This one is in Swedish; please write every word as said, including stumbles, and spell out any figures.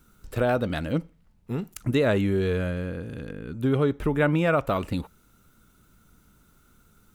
träder med nu. Mm. Det är ju, du har ju programmerat allting